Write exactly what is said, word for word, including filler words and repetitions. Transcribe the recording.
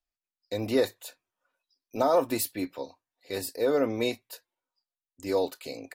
And yet, none of these people has ever met the old king.